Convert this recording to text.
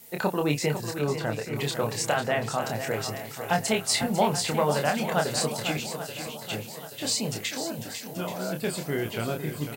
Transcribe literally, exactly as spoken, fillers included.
a couple of weeks into the school term that you're just going to stand down contact tracing and take two months to roll out any kind of substitution, just seems extraordinary. No, I disagree with John. I think we